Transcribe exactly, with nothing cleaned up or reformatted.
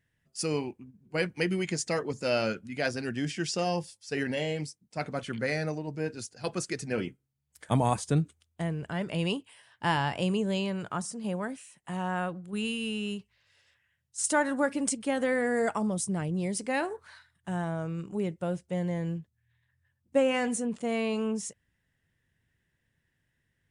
So maybe we could start with uh, you guys introduce yourself, say your names, talk about your band a little bit. Just help us get to know you. I'm Austin. And I'm Amy. Uh, Amy Lee and Austin Hayworth. Uh, we started working together almost nine years ago. Um, we had both been in bands and things.